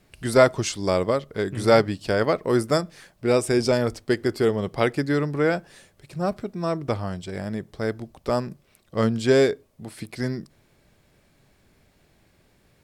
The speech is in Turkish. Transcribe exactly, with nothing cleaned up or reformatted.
Güzel koşullar var. E, güzel Hı. bir hikaye var. O yüzden biraz heyecan yaratıp bekletiyorum onu. Park ediyorum buraya. Peki ne yapıyordun abi daha önce? Yani Playbook'tan önce bu fikrin